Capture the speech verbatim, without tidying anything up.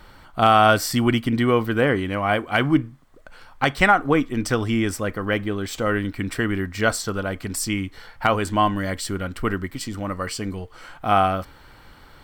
uh, see what he can do over there. You know, I, I would, I cannot wait until he is like a regular starting contributor, just so that I can see how his mom reacts to it on Twitter, because she's one of our single, uh,